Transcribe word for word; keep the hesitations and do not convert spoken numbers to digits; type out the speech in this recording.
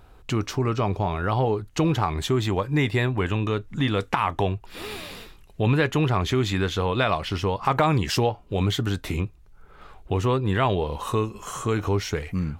就出了状况，然后中场休息完那天伟忠哥立了大功。我们在中场休息的时候，赖老师说：“阿刚，你说我们是不是停？”我说：“你让我喝喝一口水，嗯，